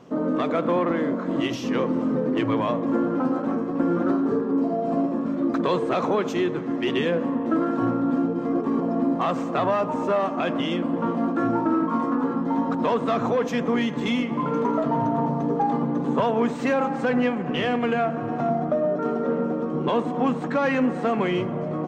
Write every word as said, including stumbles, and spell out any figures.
на которых еще не бывал. Кто захочет в беде оставаться один, кто захочет уйти, зову сердца не внемля, но спускаемся мы